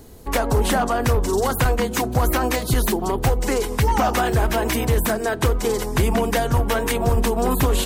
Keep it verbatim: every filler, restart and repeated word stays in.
Takushaba nobi wasange chupu wasange chisuma kope Baba na bandire sana tote Dimunda luba ndimundu munso